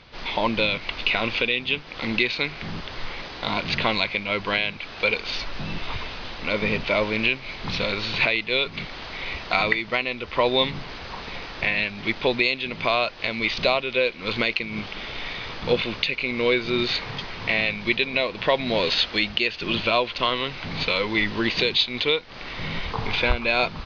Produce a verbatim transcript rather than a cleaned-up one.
Honda counterfeit engine, I'm guessing. Uh, it's kind of like a no brand, but it's an overhead valve engine. So this is how you do it. Uh, we ran into a problem and we pulled the engine apart and we started it and it was making awful ticking noises, and we didn't know what the problem was. We guessed it was valve timing, so we researched into it. We found out